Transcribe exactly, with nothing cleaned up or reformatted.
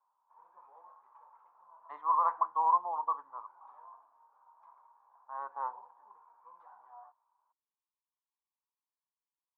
Mecbur bırakmak doğru mu onu da bilmiyorum. Evet evet.